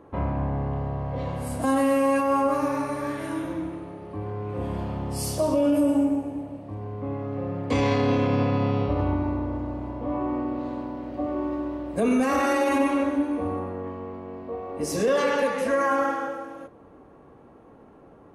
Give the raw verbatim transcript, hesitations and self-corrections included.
The mind is like a drum.